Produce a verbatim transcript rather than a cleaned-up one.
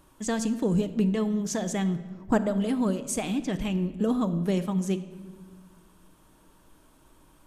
do chính phủ huyện Bình Đông sợ rằng hoạt động lễ hội sẽ trở thành lỗ hổng về phòng dịch.